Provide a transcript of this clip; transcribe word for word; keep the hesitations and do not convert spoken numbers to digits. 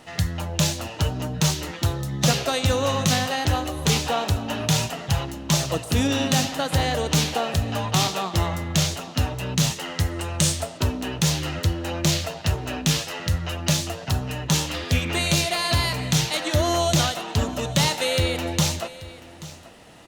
Csak a jó meleg Afrika, ott füllett az erotika. Aha. Kibérelek egy jó nagy kuku tevét.